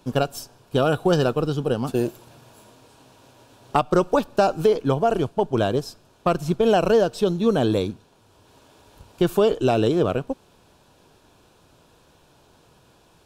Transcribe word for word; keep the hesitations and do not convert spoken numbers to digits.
Kratz, que ahora es juez de la Corte Suprema, sí. a propuesta de los barrios populares, participé en la redacción de una ley, que fue la ley de barrios populares.